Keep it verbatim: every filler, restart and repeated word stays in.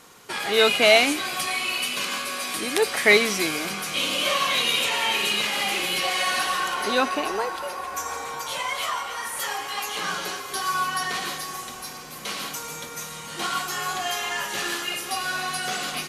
Are you okay? You look crazy. Are you okay, Mikey?